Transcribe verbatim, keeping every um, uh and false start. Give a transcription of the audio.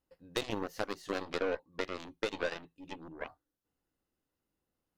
Delhin ezarri zuen gero bere inperioaren hiriburua.